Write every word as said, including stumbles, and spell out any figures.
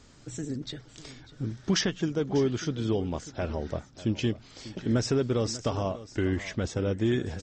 Sizince? Bu şəkildə qoyuluşu düz olmaz hər halda. Çünki məsələ biraz daha böyük məsələdir.